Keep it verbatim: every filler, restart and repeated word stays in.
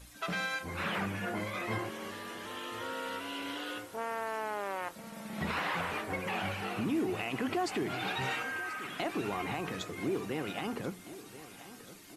New Anchor Custard. Everyone hankers for real dairy Anchor.